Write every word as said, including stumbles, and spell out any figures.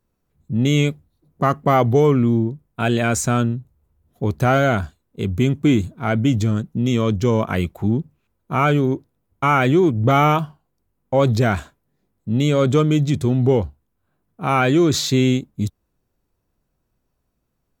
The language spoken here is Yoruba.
ní pápá bọ́ọ̀lù Alassane Ouattara Ebimpe Abidjan ní ọjọ́ Àìkú. A yóò gba ọjà ní ọjọ́ méjì tó ń bọ̀. A yóò ṣe